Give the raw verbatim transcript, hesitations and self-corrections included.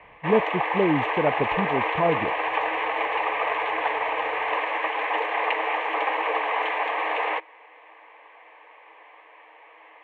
Let's display set up the people's target.